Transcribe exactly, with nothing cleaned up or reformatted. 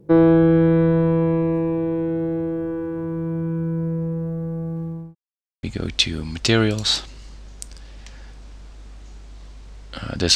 We go to materials. Uh, this